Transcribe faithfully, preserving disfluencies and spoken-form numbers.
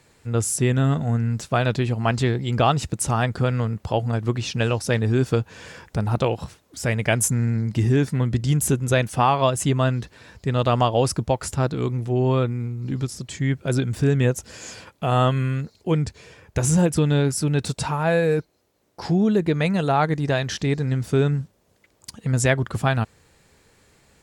in der Szene und weil natürlich auch manche ihn gar nicht bezahlen können und brauchen halt wirklich schnell auch seine Hilfe, dann hat er auch seine ganzen Gehilfen und Bediensteten, sein Fahrer ist jemand, den er da mal rausgeboxt hat irgendwo, ein übelster Typ, also im Film jetzt. Ähm, und das ist halt so eine, so eine total coole Gemengelage, die da entsteht in dem Film, die mir sehr gut gefallen hat.